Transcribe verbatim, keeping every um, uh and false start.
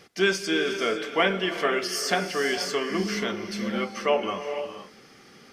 This is the twenty-first century solution to the problem.